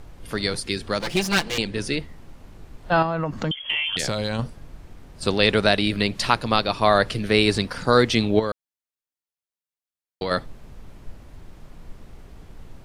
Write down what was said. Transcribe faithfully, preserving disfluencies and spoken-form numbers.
for Yosuke's brother. He's not named, is he? No, I don't think yeah. so, yeah. So later that evening, Takamagahara conveys encouraging words.